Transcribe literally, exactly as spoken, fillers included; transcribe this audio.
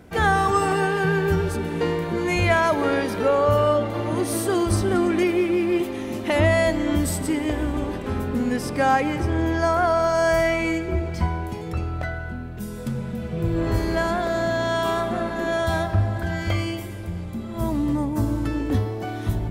Hours, the hours go so slowly, and still the sky is light. Light, oh moon,